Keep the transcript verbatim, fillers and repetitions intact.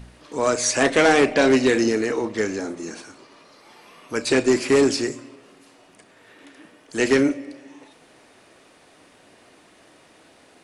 और सैकड़ा इट्टां भी जड़ियां ने वो गिर जांदियां सन। बच्चों की खेल सी, लेकिन